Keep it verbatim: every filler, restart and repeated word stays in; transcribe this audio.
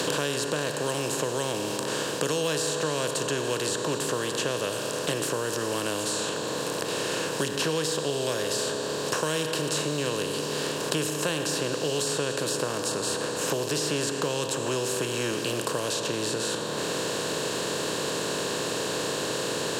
pays back wrong for wrong, but always strive to do what is good for each other and for everyone else. Rejoice always, pray continually, give thanks in all circumstances, for this is God's will for you in Christ Jesus.